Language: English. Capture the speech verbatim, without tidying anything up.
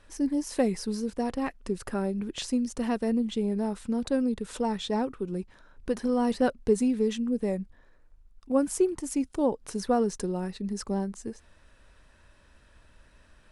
Soon his face was of that active kind which seems to have energy enough not only to flash outwardly, but to light up busy vision within. One seemed to see thoughts as well as delight in his glances.